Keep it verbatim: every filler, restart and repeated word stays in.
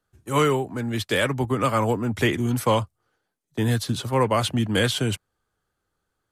Jo, jo, men hvis det er, du begynder at rende rundt med en plæt udenfor den her tid, så får du bare smidt en masse